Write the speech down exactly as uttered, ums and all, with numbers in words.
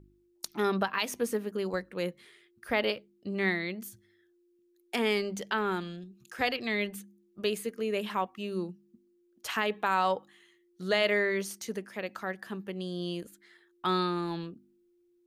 Um, but I specifically worked with credit nerds, and um, credit nerds, basically they help you type out letters to the credit card companies, um,